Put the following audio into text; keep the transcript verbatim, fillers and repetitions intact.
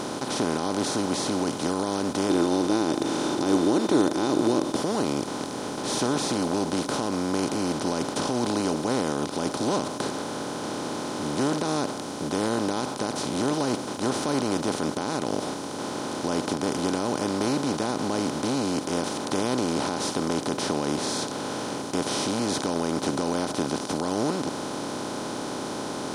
action, and obviously we see what Euron did and all that. I wonder at what point Cersei will become made, like, totally aware, like, look, you're not, they're not, that's, you're like, you're fighting a different battle. Like, that, you know, and maybe that might be if Dany has to make a choice, if she's going to go after the throne